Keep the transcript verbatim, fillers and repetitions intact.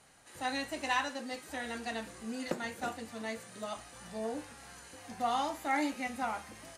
So I'm going to take it out of the mixer and I'm going to knead it myself into a nice ball. Ball. Sorry, I can't talk.